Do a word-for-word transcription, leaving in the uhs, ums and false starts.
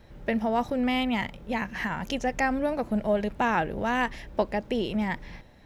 เป็นเพราะว่าคุณแม่เนี่ยอยากหากิจกรรมร่วมกับคุณโอ๊ตหรือเปล่าหรือว่าปกติเนี่ย